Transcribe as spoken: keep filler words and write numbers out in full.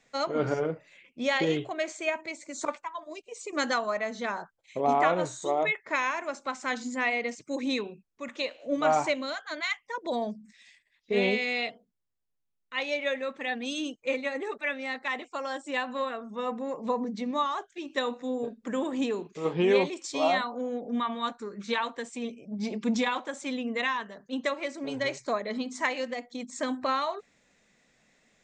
Aham, E aí sim, comecei a pesquisar, só que estava muito em cima da hora já. E estava claro, claro. super caro as passagens aéreas para o Rio, porque uma Ah, semana, né? Tá bom. sim. É, Aí ele olhou para mim, ele olhou para minha cara e falou assim: ah, vô, vamos, vamos de moto então para o Rio. Pro E ele Rio, tinha claro. um- uma moto de alta, ci- de, de alta cilindrada. Então, resumindo a Aham, história, a gente saiu daqui de São Paulo